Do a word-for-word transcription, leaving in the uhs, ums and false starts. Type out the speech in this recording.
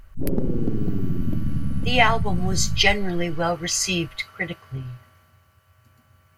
The album was generally well received critically.